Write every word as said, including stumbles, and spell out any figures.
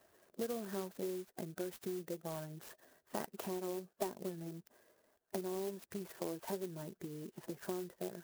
little houses and bursting big barns, fat cattle, fat women, and all as peaceful as heaven might be if they farmed there.